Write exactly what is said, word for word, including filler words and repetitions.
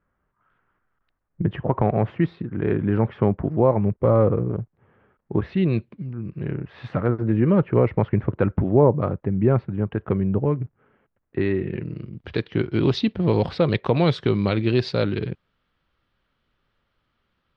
Mais tu crois qu'en en Suisse, les, les gens qui sont au pouvoir n'ont pas euh, aussi une... euh, ça reste des humains, tu vois. Je pense qu'une fois que tu as le pouvoir, bah, t'aimes bien, ça devient peut-être comme une drogue. Et euh, peut-être que eux aussi peuvent avoir ça, mais comment est-ce que malgré ça, le-